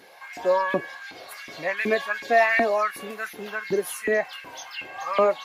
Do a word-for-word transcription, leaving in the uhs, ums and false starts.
तो मेले में चलते हैं और सुंदर सुंदर दृश्य और